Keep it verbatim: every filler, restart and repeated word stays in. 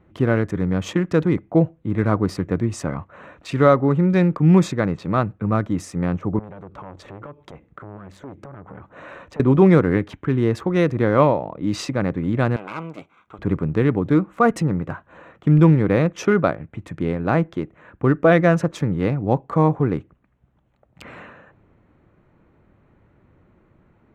기라를 들으며 쉴 때도 있고 일을 하고 있을 때도 있어요. 지루하고 힘든 근무 시간이지만 음악이 있으면 조금이라도 더 즐겁게 근무할 수 있더라고요. 제 노동요를 기플리에 소개해드려요. 이 시간에도 일하는 람디 도토리분들 모두 파이팅입니다. 김동률의 출발, 비투비의 Like It, 볼빨간 사춘기의 워커홀릭.